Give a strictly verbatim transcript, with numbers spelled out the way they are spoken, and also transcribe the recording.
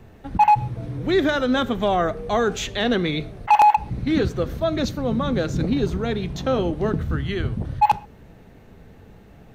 We've had enough of our arch enemy. He is the fungus from among us, and he is ready to work for you.